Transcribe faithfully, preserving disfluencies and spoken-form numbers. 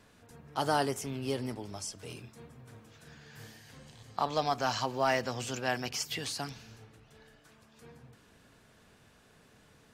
Adaletin yerini bulması beyim. Ablama da Havva'ya da huzur vermek istiyorsan